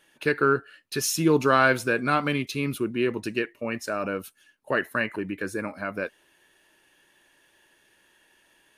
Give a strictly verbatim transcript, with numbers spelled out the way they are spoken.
kicker to seal drives that not many teams would be able to get points out of, quite frankly, because they don't have that.